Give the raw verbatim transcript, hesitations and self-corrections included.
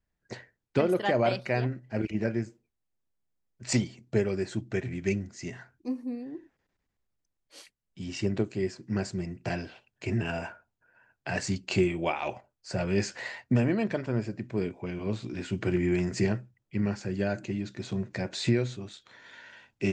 Todo lo que Estrategia. abarcan habilidades, sí, pero de supervivencia. Ujú. Y siento que es más mental que nada. Así que, wow, ¿sabes? A mí me encantan ese tipo de juegos de supervivencia y más allá aquellos que son capciosos.